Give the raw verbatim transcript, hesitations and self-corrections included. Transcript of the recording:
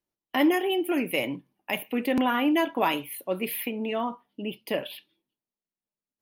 Yn yr un flwyddyn, aeth bwyd ymlaen â'r gwaith o ddiffinio litr.